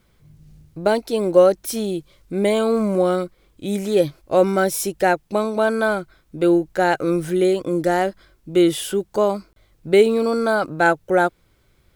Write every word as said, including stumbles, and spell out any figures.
Banki ngoti meumwa ilie oma sika kpangbana beuka nvle nga besukɔ benyununa bakula